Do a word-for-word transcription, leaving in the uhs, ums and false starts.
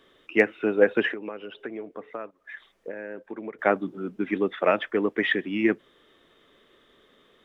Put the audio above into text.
que essas, essas filmagens tenham passado uh, por o mercado de, de Vila de Frades, pela peixaria,